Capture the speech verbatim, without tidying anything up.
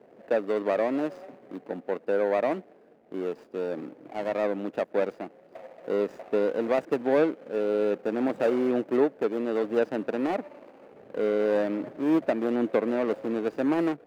Dos varones y con portero varón, y este, ha agarrado mucha fuerza. Este, el básquetbol, eh, tenemos ahí un club que viene dos días a entrenar, eh, y también un torneo los fines de semana.